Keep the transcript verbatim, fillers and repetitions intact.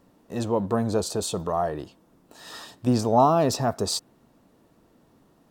is what brings us to sobriety. These lies have to